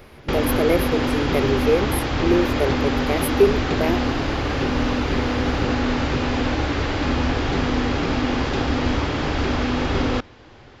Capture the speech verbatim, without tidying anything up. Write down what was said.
Pels telèfons intel·ligents, l'ús del podcasting va